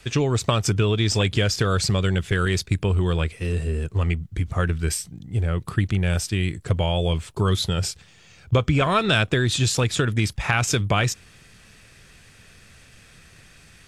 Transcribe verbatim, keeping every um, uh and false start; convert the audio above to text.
Individual responsibilities, like, yes, there are some other nefarious people who are like, eh, let me be part of this, you know, creepy, nasty cabal of grossness. But beyond that, there's just like sort of these passive bystanders.